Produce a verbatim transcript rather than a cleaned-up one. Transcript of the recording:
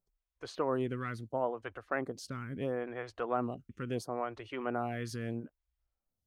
the story of the rise and fall of Victor Frankenstein and his dilemma. For this, I wanted to humanize and